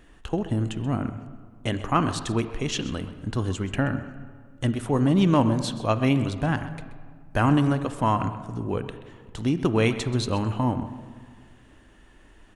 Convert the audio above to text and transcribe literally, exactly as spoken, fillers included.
told him to run, and promised to wait patiently until his return. And before many moments, Gauvain was back, bounding like a fawn through the wood to lead the way to his own home.